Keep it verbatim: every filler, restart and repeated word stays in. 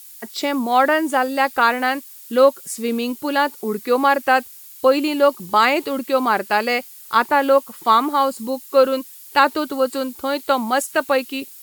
मातशें मॉडर्न जाल्ल्या कारणान लोक स्विमींग पुलांत उडक्यो मारतात पयलीं लोक बांयत उडक्यो मारताले आतां लोक फार्म हावस बूक करून तातूंत वचून थंय तो मस्त पैकी